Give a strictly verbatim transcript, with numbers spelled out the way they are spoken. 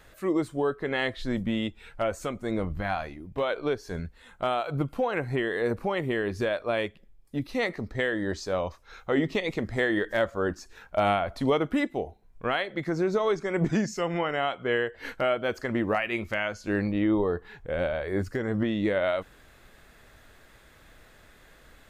fruitless work can actually be uh, something of value. But listen, uh, the point of here, the point here is that, like, you can't compare yourself, or you can't compare your efforts uh, to other people. Right? Because there's always going to be someone out there uh, that's going to be writing faster than you, or uh, is going to be uh,